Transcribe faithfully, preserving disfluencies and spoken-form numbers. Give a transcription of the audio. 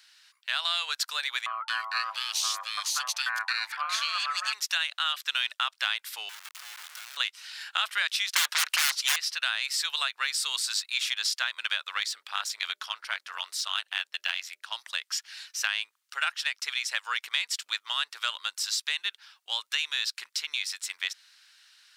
Hello, it's Glennie with you. And this, the sixteenth of June, Wednesday afternoon update for... After our Tuesday podcast yesterday, Silver Lake Resources issued a statement about the recent passing of a contractor on site at the Daisy Complex, saying production activities have recommenced with mine development suspended while D M E R S continues its investigation.